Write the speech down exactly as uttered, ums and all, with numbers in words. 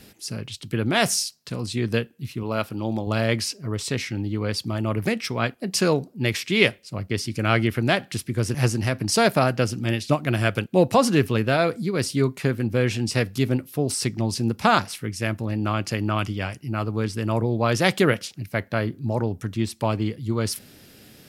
So just a bit of maths tells you that if you allow for normal lags, a recession in the U S may not eventuate until next year. So I guess you can argue from that, just because it hasn't happened so far doesn't mean it's not going to happen. More positively though, U S yield curve inversions have given false signals in the past, for example in nineteen ninety-eight. In other words, they're not always accurate. In fact, a model produced by the U S